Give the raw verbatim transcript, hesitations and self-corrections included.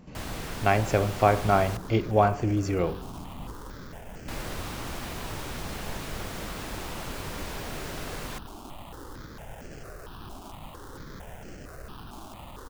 nine seven five nine, eight one three zero.